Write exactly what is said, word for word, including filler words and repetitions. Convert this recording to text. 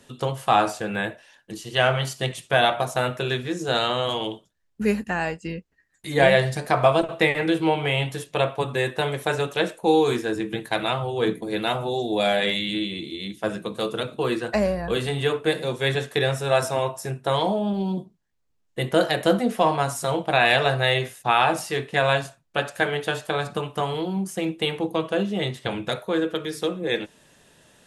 tão fácil, né? A gente geralmente tem que esperar passar na televisão. Verdade. E aí a Verdade. gente acabava tendo os momentos para poder também fazer outras coisas, e brincar na rua, e correr na rua, e, e fazer qualquer outra coisa. É, Hoje em dia eu, pe- eu vejo as crianças, elas são assim tão. Tem tan- é tanta informação para elas, né? E fácil que elas praticamente acho que elas estão tão sem tempo quanto a gente, que é muita coisa para absorver, né?